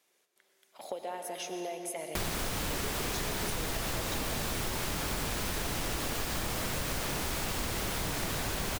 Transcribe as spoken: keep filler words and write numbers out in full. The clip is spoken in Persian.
خدا ازشون نگذره.